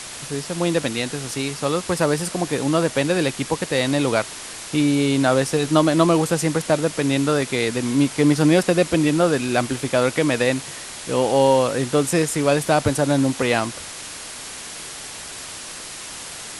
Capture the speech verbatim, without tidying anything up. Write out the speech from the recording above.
se dice muy independientes así, solos, pues a veces como que uno depende del equipo que te dé en el lugar. Y a veces no me, no me gusta siempre estar dependiendo de que de mi, que mi sonido esté dependiendo del amplificador que me den. O, o entonces igual estaba pensando en un preamp.